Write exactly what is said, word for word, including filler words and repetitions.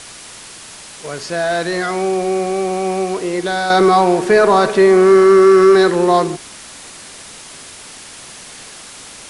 وسارعوا إلى مغفرة من ربكم